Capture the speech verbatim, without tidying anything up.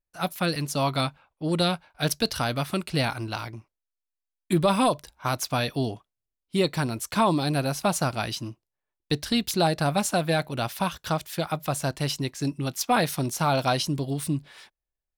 Abfallentsorger oder als Betreiber von Kläranlagen. Überhaupt H zwei O. Hier kann uns kaum einer das Wasser reichen. Betriebsleiter, Wasserwerk oder Fachkraft für Abwassertechnik sind nur zwei von zahlreichen Berufen,